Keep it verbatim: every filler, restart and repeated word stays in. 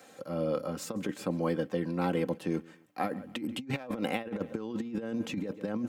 a, a subject some way that they're not able to. Uh, do, do you have an added ability then to get them